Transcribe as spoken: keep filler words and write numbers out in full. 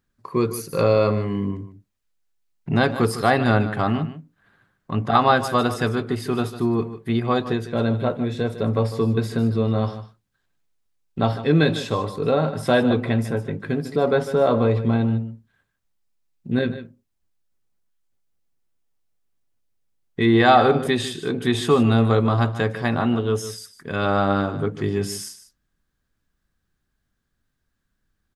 kurz, ähm, ne, kurz reinhören kann. Und damals war das ja wirklich so, dass du, wie heute jetzt gerade im Plattengeschäft, einfach so ein bisschen so nach, nach Image schaust, oder? Es sei denn, du kennst halt den Künstler besser, aber ich meine, ne, ja, irgendwie, sch- irgendwie schon, ne, weil man hat ja kein anderes, äh, wirkliches,